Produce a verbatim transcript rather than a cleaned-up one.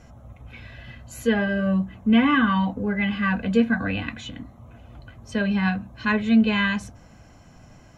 So now we're going to have a different reaction. So we have hydrogen gas